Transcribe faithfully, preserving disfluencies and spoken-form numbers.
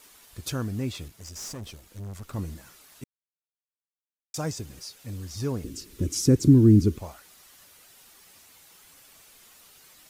Determination is essential in overcoming them. It's decisiveness and resilience that sets Marines apart.